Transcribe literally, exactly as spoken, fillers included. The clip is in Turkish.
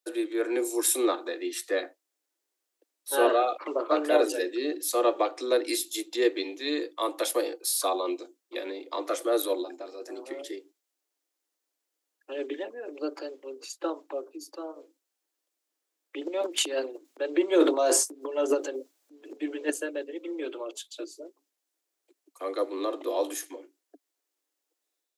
birbirini vursunlar dedi işte. Sonra ha, bakarız dedi. Sonra baktılar iş ciddiye bindi. Antlaşma sağlandı. Yani antlaşmaya zorlandılar zaten iki ülkeyi. Yani bilemiyorum zaten Hindistan, Pakistan bilmiyorum ki yani. Ben bilmiyordum aslında. Bunlar zaten birbirine sevmediğini bilmiyordum açıkçası. Kanka bunlar doğal düşman.